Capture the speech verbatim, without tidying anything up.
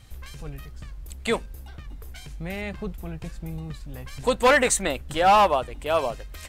Politics. क्यों? मैं खुद पॉलिटिक्स में हूँ लाइफ। खुद पॉलिटिक्स में? क्या बात है, क्या बात है।